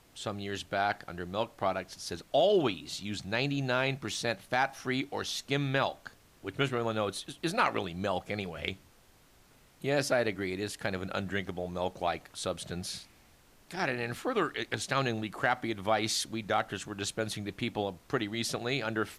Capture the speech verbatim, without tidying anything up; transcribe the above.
some years back under milk products. It says always use ninety-nine percent fat-free or skim milk, which Mister Miller notes is not really milk anyway. Yes, I'd agree. It is kind of an undrinkable milk-like substance. God, and in further astoundingly crappy advice we doctors were dispensing to people pretty recently, under